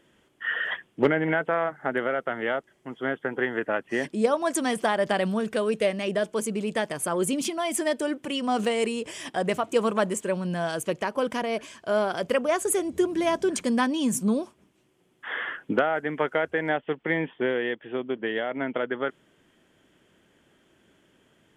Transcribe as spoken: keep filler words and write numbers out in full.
Bună dimineața, adevărat am înviat. Mulțumesc pentru invitație. Eu mulțumesc tare, tare mult că, uite, ne-ai dat posibilitatea să auzim și noi sunetul primăverii. De fapt, e vorba despre un spectacol care uh, trebuia să se întâmple atunci când a nins, nu? Da, din păcate ne-a surprins episodul de iarnă. Într-adevăr,